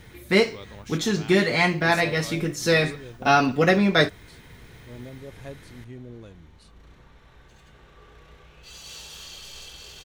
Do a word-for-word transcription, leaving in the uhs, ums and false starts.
fit, which is good and bad, I guess you could say. Um, what I mean by a number of heads and human limbs.